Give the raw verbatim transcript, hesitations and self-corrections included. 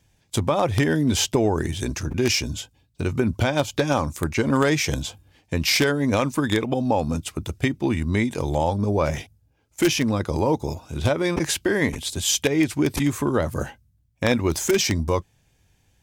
It's about hearing the stories and traditions that have been passed down for generations and sharing unforgettable moments with the people you meet along the way. Fishing like a local is having an experience that stays with you forever. And with FishingBook,